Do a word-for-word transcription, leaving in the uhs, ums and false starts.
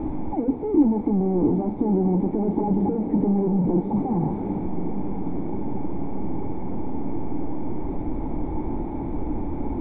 É, eu sei, mas assim, eu já soube, né? Você vai falar de coisas que também não pode escutar.